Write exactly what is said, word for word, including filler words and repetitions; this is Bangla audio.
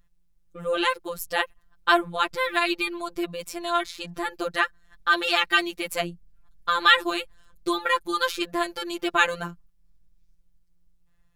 রোলার কোস্টার আর ওয়াটার রাইডের মধ্যে বেছে নেওয়ার সিদ্ধান্তটা আমি একা নিতে চাই। আমার হয়ে তোমরা কোনো সিদ্ধান্ত নিতে পারো না।